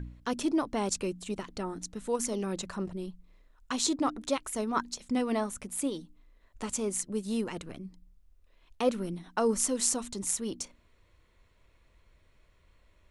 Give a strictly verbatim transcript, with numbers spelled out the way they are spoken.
I could not bear to go through that dance before so large a company. I should not object so much if no one else could see. That is, with you, Edwin. Edwin, oh, so soft and sweet.